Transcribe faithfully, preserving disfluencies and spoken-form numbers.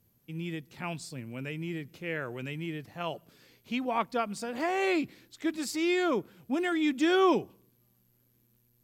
they needed counseling, when they needed care, when they needed help. He walked up and said, hey, it's good to see you. When are you due?